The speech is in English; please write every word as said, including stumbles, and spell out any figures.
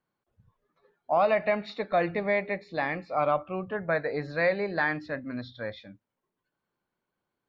All attempts to cultivate its lands are uprooted by the Israeli Lands Administration.